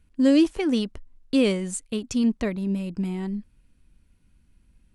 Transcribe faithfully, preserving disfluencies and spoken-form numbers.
Louis Philippe is eighteen thirty made man.